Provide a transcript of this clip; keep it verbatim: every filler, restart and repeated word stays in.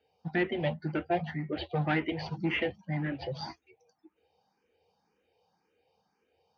Impediment to the country was providing sufficient finances.